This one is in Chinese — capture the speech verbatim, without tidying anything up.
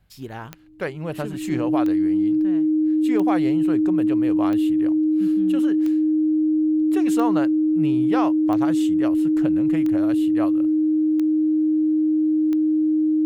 洗啦、啊。对，因为它是去核化的原因。对，去核化原因，所以根本就没有办法洗掉。嗯、就是这个时候呢，你要把它洗掉，是可能可以给它洗掉的。